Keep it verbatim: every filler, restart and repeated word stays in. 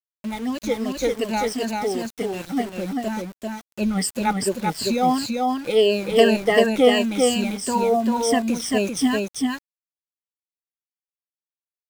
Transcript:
Muchas, muchas gracias, gracias por tener cuenta en nuestra producción. Eh, de verdad, de verdad que me siento muy satisfecha